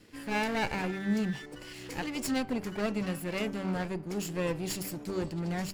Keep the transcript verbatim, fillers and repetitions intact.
Hvala, a i njima. Ali već nekoliko godina za redom ove gužve više su tu od mnoštva